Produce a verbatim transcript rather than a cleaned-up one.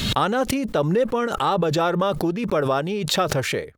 આનાથી તમને પણ આ બજારમાં કૂદી પડવાની ઈચ્છા થશે.